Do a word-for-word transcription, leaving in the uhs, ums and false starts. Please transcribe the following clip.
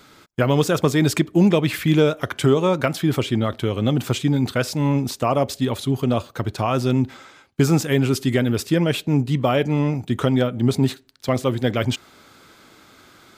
Ja, man muss erstmal sehen, es gibt unglaublich viele Akteure, ganz viele verschiedene Akteure, ne, mit verschiedenen Interessen, Startups, die auf Suche nach Kapital sind, Business Angels, die gerne investieren möchten. Die beiden, die können ja, die müssen nicht zwangsläufig in der gleichen